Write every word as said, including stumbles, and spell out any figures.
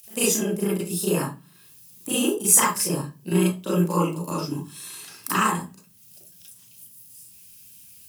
κρατήσουν την επιτυχία. Τι εισάξια με τον υπόλοιπο κόσμο. Άρα